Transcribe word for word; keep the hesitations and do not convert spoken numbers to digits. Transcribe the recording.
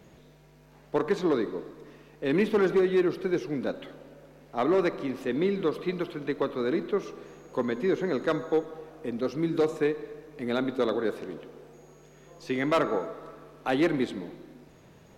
¿Por qué se lo digo? El ministro les dio ayer a ustedes un dato. Habló de quince mil doscientos treinta y cuatro delitos cometidos en el campo en dos mil doce en el ámbito de la Guardia Civil. Sin embargo, ayer mismo,